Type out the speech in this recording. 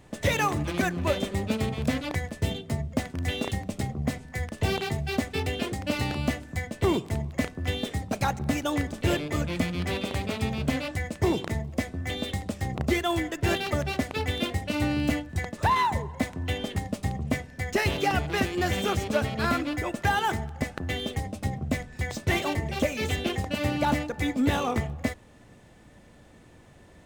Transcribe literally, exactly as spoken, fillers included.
Get on the good foot. Mm. I got to get on the good foot. Mm. Get on the good foot. Woo! Take your business, sister. I'm no better. Stay on the case. Got to be mellow.